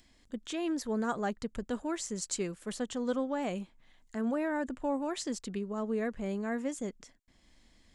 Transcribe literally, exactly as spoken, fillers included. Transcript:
But James will not like to put the horses to for such a little way. And where are the poor horses to be while we are paying our visit?"